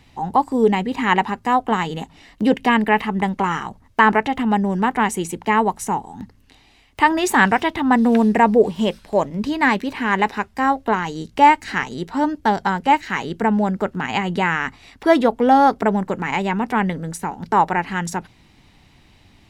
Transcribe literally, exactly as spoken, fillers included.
ก็คือนายพิธาและพรรคก้าวไกลเนี่ยหยุดการกระทำดังกล่าวตามรัฐธรรมนูญมาตราสี่สิบเก้าวรรคสองทั้งนี้ศาลรัฐธรรมนูญระบุเหตุผลที่นายพิธาและพรรคก้าวไกลแก้ไขเพิ่มเติมเอ่อแก้ไขประมวลกฎหมายอาญาเพื่อยกเลิกประมวลกฎหมายอาญามาตราหนึ่งหนึ่งสองต่อประธานสภา